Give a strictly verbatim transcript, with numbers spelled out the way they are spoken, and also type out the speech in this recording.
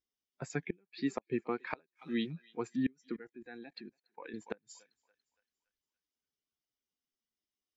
A circular piece of paper colored green was used to represent lettuce, for instance.